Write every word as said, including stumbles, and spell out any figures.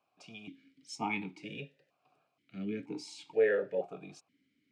t sine of t. Uh, we have to square both of these.